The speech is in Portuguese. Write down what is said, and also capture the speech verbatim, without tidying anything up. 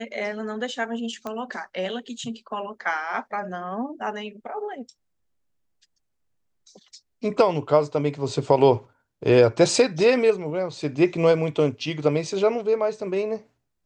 ela não deixava a gente colocar. Ela que tinha que colocar para não dar nenhum problema. Então, no caso também que você falou, é, até C D mesmo, né? O C D que não é muito antigo também, você já não vê mais também, né?